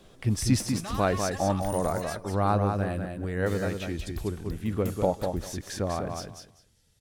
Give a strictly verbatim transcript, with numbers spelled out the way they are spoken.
consistent place on products rather than wherever they choose to put it. If you've got a box with six sides,